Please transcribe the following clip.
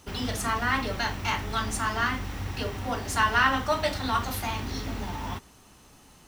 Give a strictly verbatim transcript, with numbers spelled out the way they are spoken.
ดีกับซาร่าเดี๋ยวแบบแอบงอนซาร่าเดี๋ยวบ่นซาร่าแล้วก็ไปทะเลาะกับแฟนอีกหมอ